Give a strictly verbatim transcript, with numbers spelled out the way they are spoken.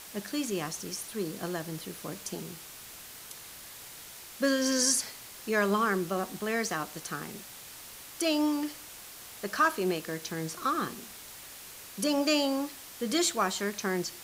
Ecclesiastes three, eleven through fourteen. Buzz, your alarm blares out the time. Ding, the coffee maker turns on. Ding, ding, the dishwasher turns